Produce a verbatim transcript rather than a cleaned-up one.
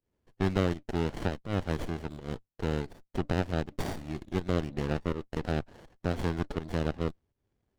腌到一个小袋还是什么的，就包它的皮腌到里面，然后给它当成是豚夹，然后